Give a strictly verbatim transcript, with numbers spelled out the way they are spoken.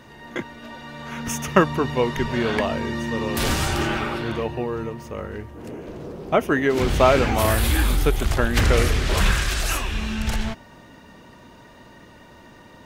Start provoking the alliance. I don't know. Or the horde, I'm sorry. I forget what side I'm on. I'm such a turncoat.